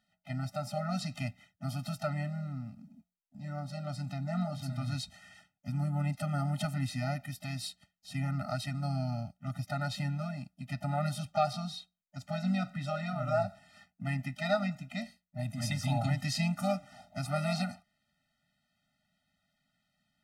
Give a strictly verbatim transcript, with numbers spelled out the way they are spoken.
que no están solos y que nosotros también, no sé, los entendemos. Sí. Entonces es muy bonito, me da mucha felicidad que ustedes sigan haciendo lo que están haciendo y, y que tomaron esos pasos después de mi episodio, ¿verdad? veinte, ¿qué era? ¿veinte qué? veinticinco. veinticinco. Después de ese...